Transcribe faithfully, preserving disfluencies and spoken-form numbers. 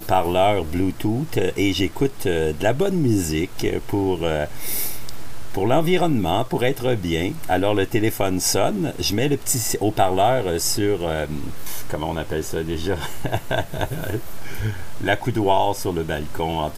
parleur Bluetooth et j'écoute euh, de la bonne musique pour, euh, pour l'environnement, pour être bien. Alors le téléphone sonne, je mets le petit haut-parleur sur, euh, comment on appelle ça déjà? La coudoir sur le balcon.